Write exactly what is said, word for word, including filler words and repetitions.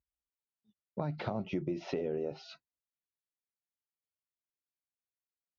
Why can't you be serious?